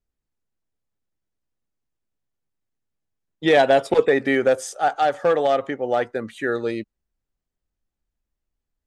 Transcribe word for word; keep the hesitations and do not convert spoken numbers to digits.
Yeah, that's what they do. That's I I've heard a lot of people like them purely